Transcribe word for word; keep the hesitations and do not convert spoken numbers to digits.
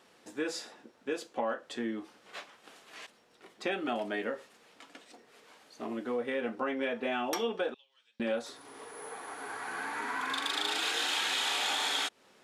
This, this part to ten millimeter. So I'm going to go ahead and bring that down a little bit lower than this.